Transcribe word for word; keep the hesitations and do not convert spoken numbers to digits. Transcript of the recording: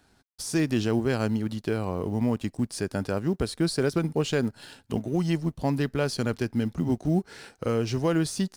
c'est déjà ouvert, amis auditeurs, au moment où tu écoutes cette interview, parce que c'est la semaine prochaine. Donc, rouillez-vous de prendre des places, il y en a peut-être même plus beaucoup. Euh, je vois le site